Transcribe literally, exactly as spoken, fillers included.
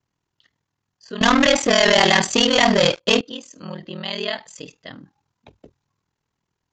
Su nombre se debe a las siglas de X Multimedia System.